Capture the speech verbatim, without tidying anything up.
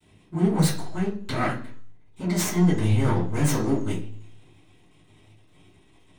When it was quite dark, he descended the hill resolutely.